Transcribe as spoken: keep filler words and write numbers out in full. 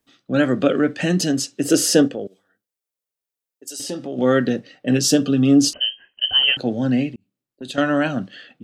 whatever. But repentance, it's a simple word. It's a simple word, and it simply means a one eighty, to turn around.